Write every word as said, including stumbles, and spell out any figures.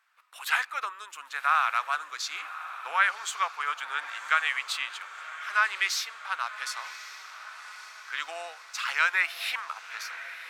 보잘것없는 존재다라고 하는 것이 노아의 홍수가 보여주는 인간의 위치이죠. 하나님의 심판 앞에서, 그리고 자연의 힘 앞에서